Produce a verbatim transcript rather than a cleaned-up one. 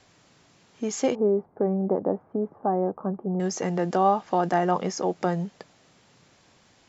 He said he is praying that the ceasefire continues and the door for dialogue is opened.